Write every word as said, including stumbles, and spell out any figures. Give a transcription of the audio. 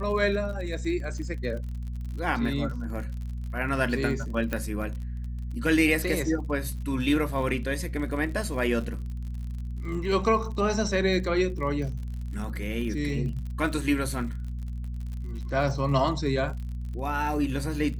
novela y así, así se queda. Ah, sí. mejor, mejor. Para no darle sí, tantas sí. vueltas igual. ¿Y cuál dirías sí, que ha sido, pues, tu libro favorito? ¿Ese que me comentas o hay otro? Yo creo que toda esa serie de Caballo de Troya. Ok, ok. Sí. ¿Cuántos libros son? Son once ya. Wow, ¿y los has leído